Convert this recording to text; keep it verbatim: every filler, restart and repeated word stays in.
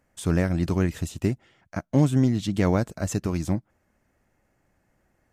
solaire, l'hydroélectricité, à onze mille gigawatts à cet horizon.